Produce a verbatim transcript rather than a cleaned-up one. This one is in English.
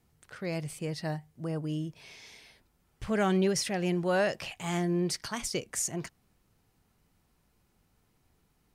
create a theatre where we put on new Australian work and classics and